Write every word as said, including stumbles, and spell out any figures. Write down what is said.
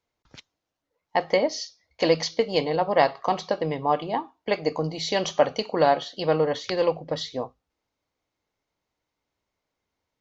Atès que l'expedient elaborat consta de memòria, plec de condicions particulars i valoració de l'ocupació.